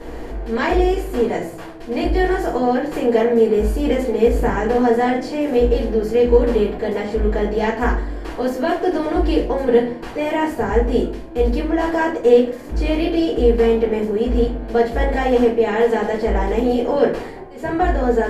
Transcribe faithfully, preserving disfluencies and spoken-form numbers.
Miley Cyrus. Nick Jonas और singer मिली Cyrus ने साल दो हज़ार छह में एक दूसरे को डेट करना शुरू कर दिया था। उस वक्त दोनों की उम्र तेरह साल थी। इनकी मुलाकात एक चैरिटी इवेंट में हुई थी। बचपन का यह प्यार ज्यादा चला नहीं और दिसंबर दो हज़ार